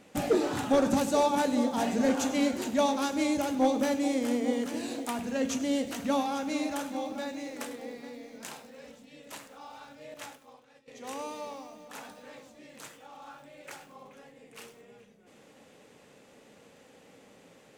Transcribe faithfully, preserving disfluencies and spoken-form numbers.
مرتضی علی ادرکنی یا امیر المؤمنین ادرکنی یا امیر المؤمنین